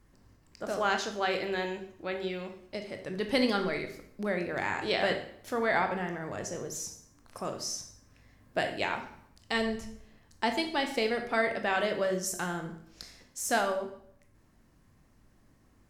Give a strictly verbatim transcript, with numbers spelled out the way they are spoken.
the, the flash of light, and then when you it hit them, depending on where you're where you're at. Yeah. But for where Oppenheimer was, it was close. But yeah, and I think my favorite part about it was um, so